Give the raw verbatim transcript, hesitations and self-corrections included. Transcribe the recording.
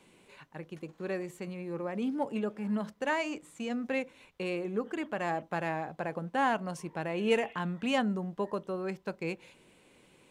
Arquitectura, diseño y urbanismo, y lo que nos trae siempre eh, Lucre para, para, para contarnos y para ir ampliando un poco todo esto que